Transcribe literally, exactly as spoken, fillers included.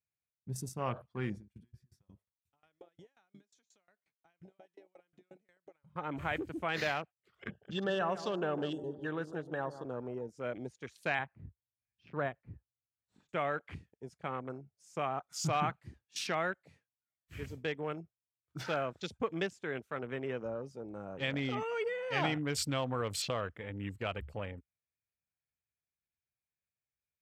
Mister Sark, please introduce yourself. I'm, uh, yeah, I'm Mister Sark. I have no idea what I'm doing here, but I'm, I'm hyped to find out. You may also know me, your listeners may also know me as uh, Mister Sack, Shrek, Stark is common, so- Sock, Shark is a big one. So just put Mister in front of any of those. and uh, Any oh, yeah. any misnomer of Sark, and you've got it claimed.